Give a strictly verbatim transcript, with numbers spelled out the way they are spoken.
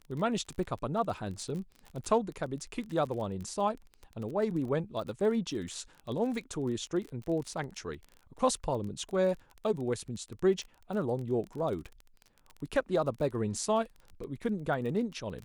We managed to pick up another hansom and told the cabby to keep the other one in sight, and away we went like the very deuce, along Victoria Street and Broad Sanctuary, across Parliament Square, over Westminster Bridge and along York Road. We kept the other beggar in sight, but we couldn't gain an inch on him.